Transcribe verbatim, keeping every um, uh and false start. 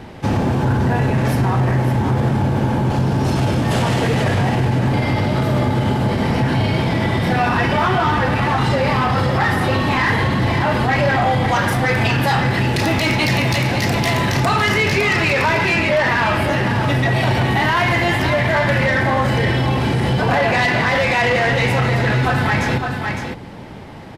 Gotta get the small there. That sounds pretty good, right? So I brought along with me, I'll show you how it works. We can. That was regular old black spray paint up. What would you do to me if I came to your house? And I did this to your carpet here in Wall Street. I think I, I think I did the other day, somebody's gonna punch my teeth, punch my teeth.